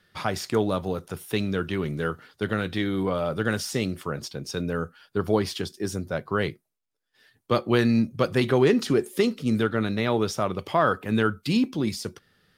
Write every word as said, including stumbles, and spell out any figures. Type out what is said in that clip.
high skill level at the thing they're doing. They're they're going to do uh, they're going to sing, for instance, and their their voice just isn't that great. But when but they go into it thinking they're going to nail this out of the park, and they're deeply surprised